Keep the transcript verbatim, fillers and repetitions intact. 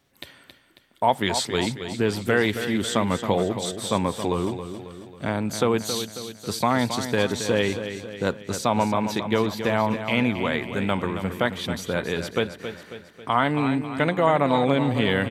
Obviously, there's very few summer colds, summer flu, and so it's the science is there to say that the summer months it goes down anyway, the number of infections that is. But I'm going to go out on a limb here